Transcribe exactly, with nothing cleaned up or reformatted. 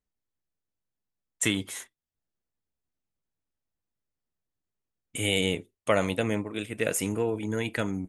Sí, eh, para mí también porque el G T A cinco vino y cambió